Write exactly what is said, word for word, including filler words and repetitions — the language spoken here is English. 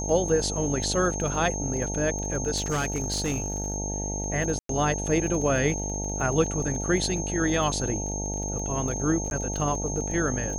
All this only served to heighten the effect of this striking scene. And as the light faded away, I looked with increasing curiosity upon the group at the top of the pyramid.